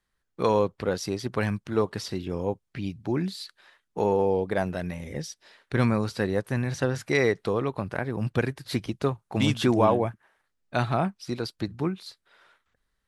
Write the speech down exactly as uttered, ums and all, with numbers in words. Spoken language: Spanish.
o por así decir, por ejemplo, qué sé yo, pitbulls o grandanés, pero me gustaría tener, ¿sabes qué? Todo lo contrario, un perrito chiquito como un Pitbull. chihuahua. Ajá, sí, los pitbulls.